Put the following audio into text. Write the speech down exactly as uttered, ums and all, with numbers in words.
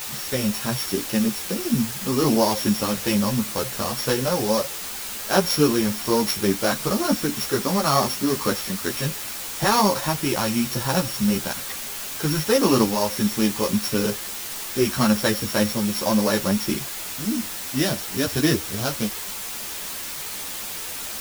Fantastic, and it's been a little while since I've been on the podcast, so you know what? Absolutely enthralled to be back, but I'm going to flip the script. I want to ask you a question, Christian. How happy are you to have me back? Because it's been a little while since we've gotten to be kind of face-to-face on this on the wavelength here. Mm, yes, yes it is. It has been.